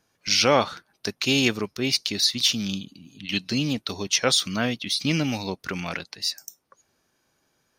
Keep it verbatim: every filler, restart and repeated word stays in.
Жах! Таке європейській освіченій людині того часу навіть у сні не могло примаритися.